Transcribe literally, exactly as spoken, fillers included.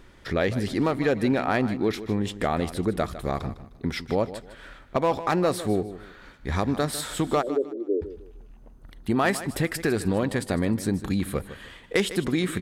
schleichen sich immer wieder Dinge ein, die ursprünglich gar nicht so gedacht waren. Im Sport, aber auch anderswo. Wir haben das sogar. Die meisten Texte des Neuen Testaments sind Briefe. Echte Briefe,